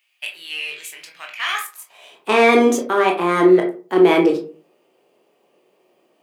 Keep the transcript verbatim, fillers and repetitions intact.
that you listen to podcasts. And I am Amanda